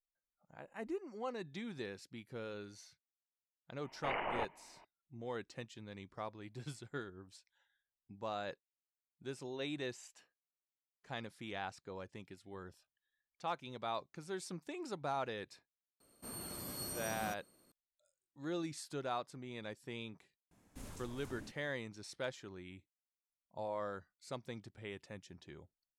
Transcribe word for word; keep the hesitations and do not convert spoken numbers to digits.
I, I didn't want to do this because I know Trump gets more attention than he probably deserves, but this latest kind of fiasco I think is worth talking about, because there's some things about it that really stood out to me, and I think for libertarians especially are something to pay attention to.